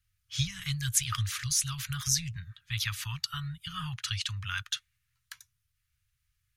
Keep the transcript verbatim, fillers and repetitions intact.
Hier ändert sie ihren Flusslauf nach Süden, welcher fortan ihre Hauptrichtung bleibt.